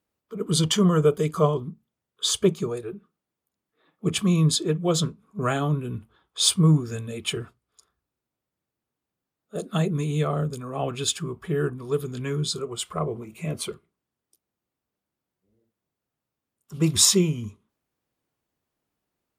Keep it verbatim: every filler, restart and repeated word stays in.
but it was a tumor that they called spiculated, which means it wasn't round and smooth in nature. That night in the E R, the neurologist who appeared delivered the news that it was probably cancer. The big C